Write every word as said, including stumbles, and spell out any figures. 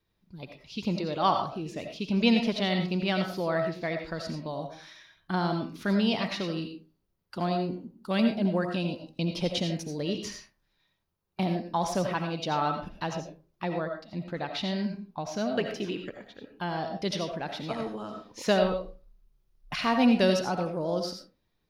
like, he can do it all. He's like, he can be in the kitchen, he can be on the floor, he's very personable. Um, for me, actually, going going and working in kitchens late, and also having a job as a, I worked in production also. Like T V production? Uh, digital production, yeah. Oh, wow. So having those other roles